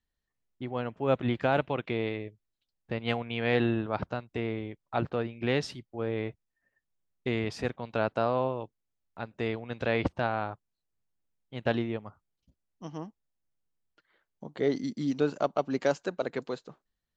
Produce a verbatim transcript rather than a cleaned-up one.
Y bueno, pude aplicar porque tenía un nivel bastante alto de inglés y pude eh, ser contratado ante una entrevista en tal idioma. Ujú. Ok, y, y entonces ¿ap- aplicaste para qué puesto?